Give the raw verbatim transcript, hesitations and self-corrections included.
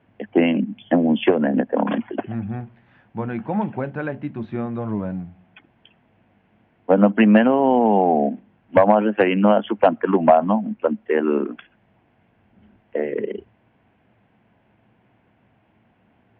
estén en funciones en este momento. Uh-huh. Bueno, ¿y cómo encuentra la institución, don Rubén? Bueno, primero vamos a referirnos a su plantel humano, un plantel... Eh,